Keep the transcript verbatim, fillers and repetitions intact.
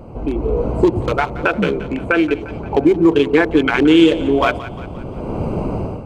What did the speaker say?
صدفه بحته فبيسلم او بيبلغ الجهات المعنيه انه